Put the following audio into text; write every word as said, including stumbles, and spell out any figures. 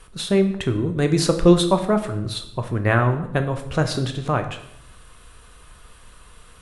The same too may be supposed of reverence, of renown, and of pleasant delight.